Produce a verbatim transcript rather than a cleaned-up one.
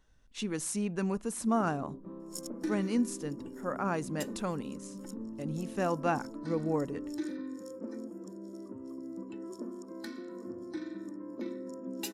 She received them with a smile. For an instant, her eyes met Tony's, and he fell back, rewarded.